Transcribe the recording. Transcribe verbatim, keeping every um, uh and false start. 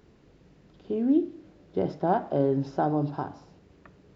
Kiwi Jetstar and Salonpas